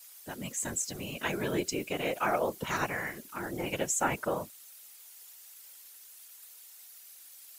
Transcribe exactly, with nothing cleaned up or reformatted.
That makes sense to me. I really do get it. Our old pattern, our negative cycle.